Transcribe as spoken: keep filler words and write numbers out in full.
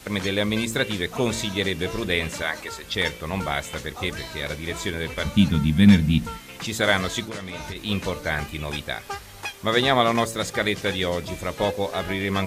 Delle amministrative consiglierebbe prudenza, anche se certo non basta, perché perché alla direzione del partito di venerdì ci saranno sicuramente importanti novità. Ma veniamo alla nostra scaletta di oggi, fra poco apriremo